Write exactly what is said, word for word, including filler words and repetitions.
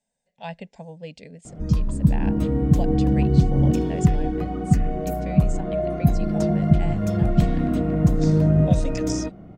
I could probably do with some tips about what to reach for in those moments if food is something that brings you comfort and nourishment. I think it's